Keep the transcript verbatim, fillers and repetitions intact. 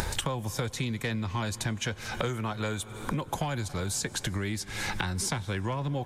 twelve or thirteen again, the highest temperature. Overnight lows not quite as low, six degrees, and Saturday rather more